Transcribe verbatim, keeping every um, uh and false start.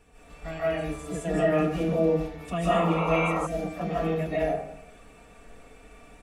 Is there people finding ways of coming together?